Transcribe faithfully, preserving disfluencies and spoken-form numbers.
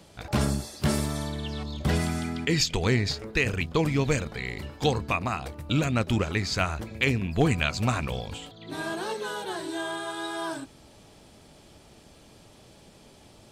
Esto es Territorio Verde, Corpamac, la naturaleza en buenas manos.